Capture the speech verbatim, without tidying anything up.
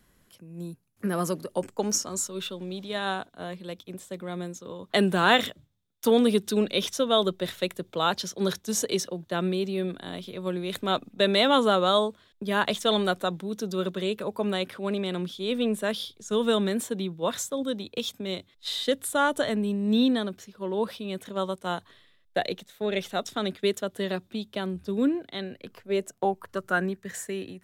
niet. En dat was ook de opkomst van social media, uh, gelijk Instagram en zo. En daar toonde je toen echt zo wel de perfecte plaatjes. Ondertussen is ook dat medium uh, geëvolueerd. Maar bij mij was dat wel, ja, echt wel om dat taboe te doorbreken. Ook omdat ik gewoon in mijn omgeving zag zoveel mensen die worstelden, die echt met shit zaten en die niet naar een psycholoog gingen. Terwijl dat, dat, dat ik het voorrecht had van, ik weet wat therapie kan doen. En ik weet ook dat dat niet per se iets